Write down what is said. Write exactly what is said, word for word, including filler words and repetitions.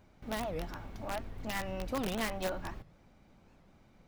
ไม่เลยค่ะเพราะว่างานช่วงนี้งานเยอะค่ะ